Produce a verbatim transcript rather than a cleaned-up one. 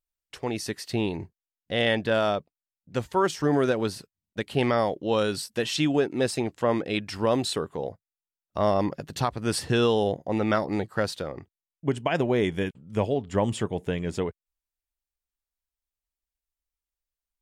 twenty sixteen. And uh, the first rumor that was that came out was that she went missing from a drum circle um, at the top of this hill on the mountain in Crestone. Which, by the way, the the whole drum circle thing is a